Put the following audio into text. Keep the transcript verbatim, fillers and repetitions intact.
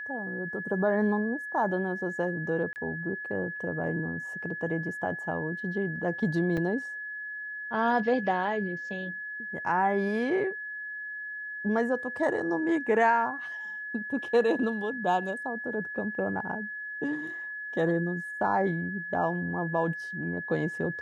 Então, eu estou trabalhando no estado, né? Eu sou servidora pública, eu trabalho na Secretaria de Estado de Saúde de- daqui de Minas. Ah, verdade, sim. Aí, mas eu tô querendo migrar, tô querendo mudar nessa altura do campeonato, querendo sair, dar uma voltinha, conhecer